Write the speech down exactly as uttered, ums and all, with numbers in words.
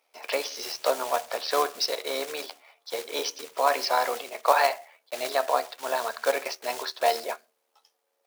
Reissises toimuvatel sõudmise E M-il jäid Eesti paarisaeruline kahe ja nelja paat mõlemad kõrgest mängust välja.